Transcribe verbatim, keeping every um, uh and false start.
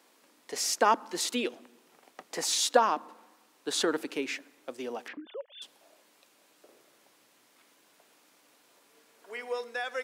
to stop the steal, to stop the certification of the election. We will never